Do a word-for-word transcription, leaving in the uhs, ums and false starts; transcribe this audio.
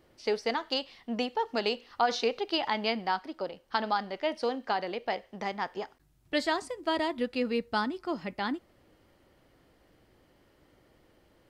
शिवसेना के दीपक मले और क्षेत्र के अन्य नागरिकों ने हनुमान नगर जोन कार्यालय पर धरना दिया। प्रशासन द्वारा रुके हुए पानी को हटाने